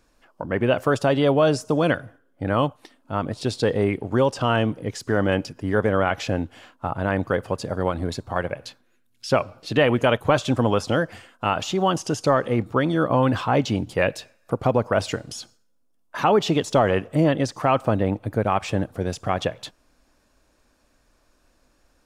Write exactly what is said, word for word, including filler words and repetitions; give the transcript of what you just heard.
Or maybe that first idea was the winner, you know? Um, it's just a, a real-time experiment, the year of interaction, uh, and I'm grateful to everyone who is a part of it. So today we've got a question from a listener. Uh, she wants to start a bring your own hygiene kit for public restrooms. How would she get started? And is crowdfunding a good option for this project?